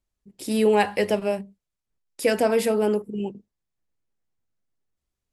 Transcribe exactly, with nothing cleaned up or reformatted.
que uma, eu tava, que eu tava jogando com.